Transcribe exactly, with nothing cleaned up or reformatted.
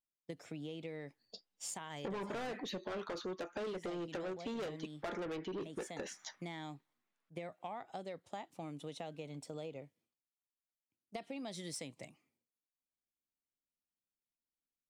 the creator side. Oma praeguse palga suudab välja teenida vaid viiendik parlamendi liikmetest. Now, there are other platforms, which I'll get into later, that pretty much do the same thing.